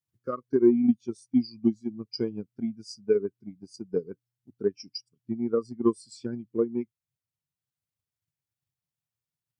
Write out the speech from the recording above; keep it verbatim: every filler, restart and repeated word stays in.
Cartera Ilića stižu do izjednačenja trideset devet trideset devet u trećoj četvrtini. Razigrao se sjajni playmaker.